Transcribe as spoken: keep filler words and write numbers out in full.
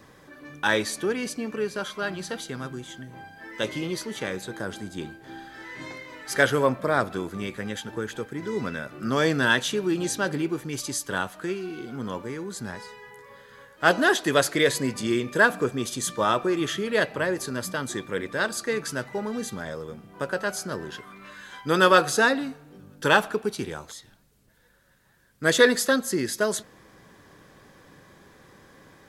А история с ним произошла не совсем обычная. Такие не случаются каждый день. Скажу вам правду, в ней, конечно, кое-что придумано, но иначе вы не смогли бы вместе с Травкой многое узнать. Однажды, в воскресный день, Травка вместе с папой решили отправиться на станцию Пролетарская к знакомым Измайловым, покататься на лыжах. Но на вокзале Травка потерялся. Начальник станции стал